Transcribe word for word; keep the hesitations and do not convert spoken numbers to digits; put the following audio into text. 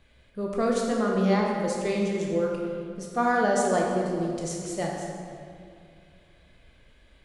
To approach them on behalf of a stranger's work is far less likely to lead to success.